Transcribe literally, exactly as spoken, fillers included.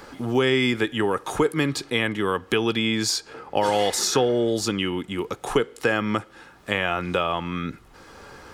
way that your equipment and your abilities are all souls, and you, you equip them, and um,